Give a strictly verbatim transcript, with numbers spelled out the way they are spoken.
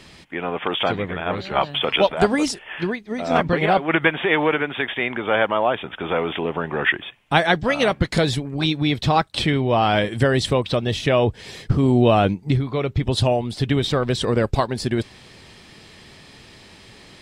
you know, the first time you're going to have a job such well, as that. The reason, but, the, re the reason uh, I bring it yeah, up... It would have been, it would have been sixteen because I had my license, because I was delivering groceries. I, I bring um, it up because we, we have talked to uh, various folks on this show who, um, who go to people's homes to do a service or their apartments to do a